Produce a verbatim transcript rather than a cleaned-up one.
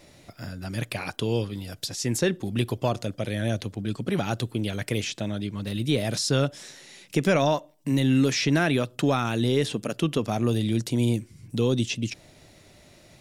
eh, da mercato, quindi senza il pubblico, porta al partenariato pubblico-privato, quindi alla crescita, no, di modelli di E R S, che però nello scenario attuale, soprattutto parlo degli ultimi dodici diciotto